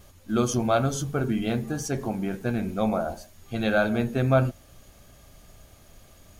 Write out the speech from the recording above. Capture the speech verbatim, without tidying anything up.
Los humanos supervivientes se convierten en nómadas, generalmente marginales,